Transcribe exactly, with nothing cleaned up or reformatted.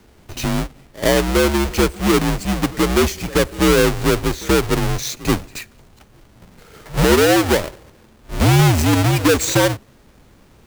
and then interference in the domestic affairs of a sovereign state. Moreover, these illegal